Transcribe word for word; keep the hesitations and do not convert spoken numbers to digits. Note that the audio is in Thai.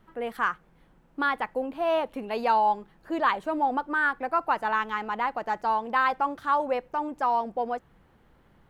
เลยค่ะมาจากกรุงเทพถึงระยองคือหลายชั่วโมงมากๆแล้วก็กว่าจะลางานมาได้กว่าจะจองได้ต้องเข้าเว็บต้องจองโปรโมชั่น